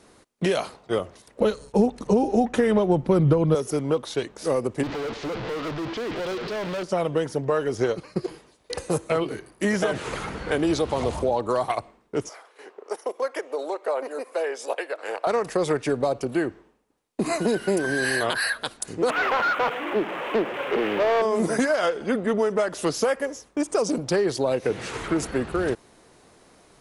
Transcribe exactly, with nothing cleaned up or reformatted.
Yeah, yeah. Wait, who who who came up with putting donuts in milkshakes? Uh, the people at Flip Burger Boutique. Well, they tell them next time to bring some burgers here. ease up. And ease up on the foie gras. It's, look at the look on your face. Like, I don't trust what you're about to do. um, yeah, you, you went back for seconds. This doesn't taste like a Krispy Kreme.